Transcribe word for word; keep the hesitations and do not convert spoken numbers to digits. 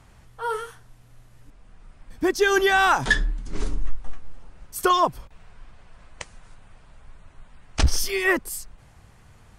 Uh... Petunia! Stop! Shit!